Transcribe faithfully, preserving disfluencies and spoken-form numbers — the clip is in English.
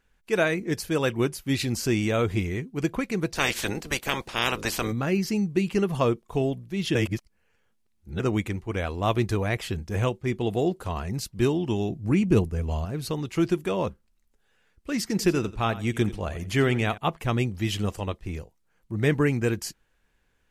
G'day, it's Phil Edwards, Vision C E O here, with a quick invitation to become part of this amazing beacon of hope called Vision. Now that we can put our love into action to help people of all kinds build or rebuild their lives on the truth of God. Please consider the part you can play during our upcoming Vision-a-thon appeal, remembering that it's